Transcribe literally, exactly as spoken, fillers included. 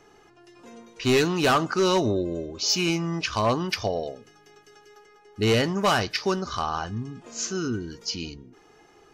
平阳歌舞新承宠，帘外春寒赐锦。